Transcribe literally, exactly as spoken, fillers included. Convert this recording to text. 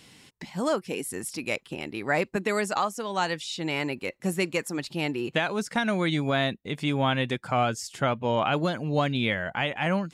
pillowcases to get candy, right? But there was also a lot of shenanigans because they'd get so much candy. That was kind of where you went if you wanted to cause trouble. I went one year. I, I don't